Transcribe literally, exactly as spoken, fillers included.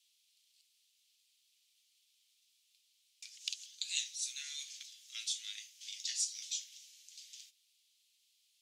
Okay, so now onto my V H S collection.